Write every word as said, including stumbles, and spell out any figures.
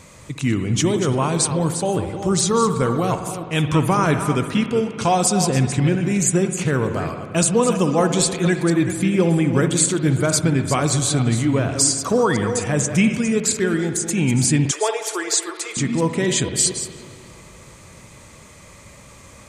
enjoy their lives more fully, preserve their wealth, and provide for the people, causes, and communities they care about. As one of the largest integrated fee-only registered investment advisors in the U S, Corient has deeply experienced teams in twenty-three strategic locations.